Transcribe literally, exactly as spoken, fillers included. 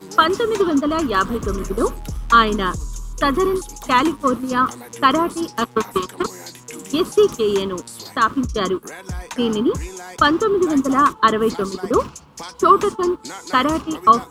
పంతొమ్మిది వందల యాభై తొమ్మిదిలో ఆయన సదరన్ కాలిఫోర్నియా కరాటే అసోసియేషన్ ఎస్సీకేఏను స్థాపించారు. దీనిని పంతొమ్మిది వందల అరవై తొమ్మిదిలో షోటోకన్ కరాటే ఆఫ్